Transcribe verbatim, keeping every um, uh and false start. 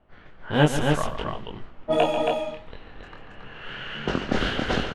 That's a problem.